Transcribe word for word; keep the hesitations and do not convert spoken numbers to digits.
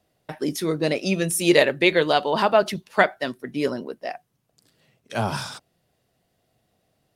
athletes who are going to even see it at a bigger level? How about you prep them for dealing with that? Uh,